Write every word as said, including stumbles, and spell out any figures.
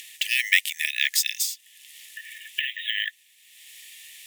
time making that access.